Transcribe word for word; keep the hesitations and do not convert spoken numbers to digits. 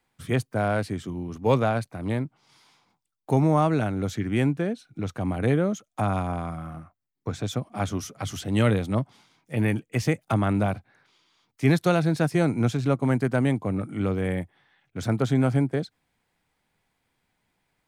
fiestas y sus bodas también, cómo hablan los sirvientes, los camareros, a, pues eso, a sus, a sus señores, ¿no? En el, ese amandar. Tienes toda la sensación, no sé si lo comenté también con lo de Los Santos Inocentes,